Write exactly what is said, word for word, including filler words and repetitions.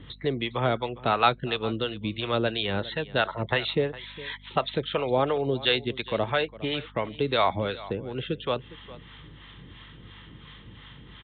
মুসলিম বিবাহ এবং তালাক নিবন্ধন বিধিমালা নিয়ে আসে, যার আঠাইশের সাবসেকশন ওয়ান অনুযায়ী যেটি করা হয় এই ফর্মটি দেওয়া হয়েছে। উনিশশো চুয়াত্তর